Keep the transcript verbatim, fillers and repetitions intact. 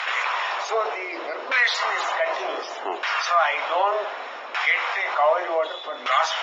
So the percolation is continuous. Hmm. So I don't get the Kaveri water for last